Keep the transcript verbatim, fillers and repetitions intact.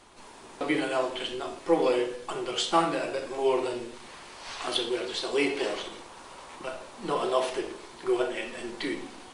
Being an electrician, I probably understand it a bit more than, as it were, just a lay person, but not enough to go into it and do.